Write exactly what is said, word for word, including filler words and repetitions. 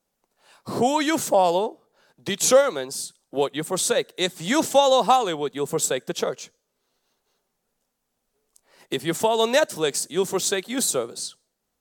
Who you follow determines what you forsake. If you follow Hollywood, you'll forsake the church. If you follow Netflix, you'll forsake youth service.